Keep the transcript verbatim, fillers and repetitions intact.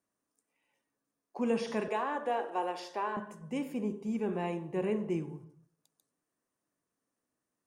Culla scargada va la stad definitivamein da rendiu.